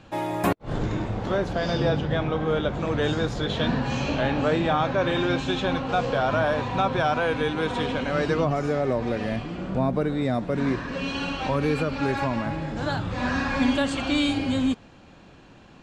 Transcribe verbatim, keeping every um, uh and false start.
तो फाइनली आ चुके हैं हम लोग लखनऊ रेलवे स्टेशन। एंड भाई यहाँ का रेलवे स्टेशन इतना प्यारा है, इतना प्यारा है रेलवे स्टेशन है भाई। देखो हर जगह लॉक लगे हैं, वहाँ पर भी, यहाँ पर भी, और ये सब प्लेटफॉर्म है। इंटरसिटी